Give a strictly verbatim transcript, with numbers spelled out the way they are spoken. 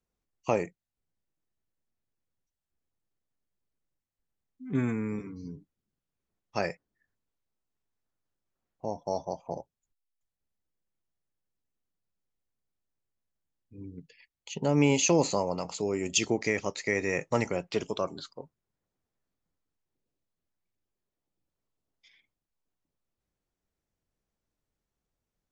はい。うーん。はい。はははは。うん、ちなみに、翔さんはなんかそういう自己啓発系で何かやってることあるんですか？